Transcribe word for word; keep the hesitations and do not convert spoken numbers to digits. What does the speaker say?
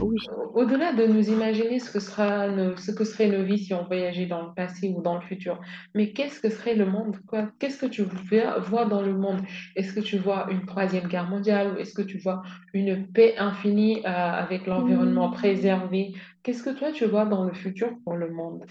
Oui. Au-delà de nous imaginer ce que sera nos- ce que serait nos vies si on voyageait dans le passé ou dans le futur, mais qu'est-ce que serait le monde, quoi? Qu'est-ce que tu vois, vois dans le monde? Est-ce que tu vois une troisième guerre mondiale ou est-ce que tu vois une paix infinie, euh, avec l'environnement Hmm. préservé? Qu'est-ce que toi tu vois dans le futur pour le monde?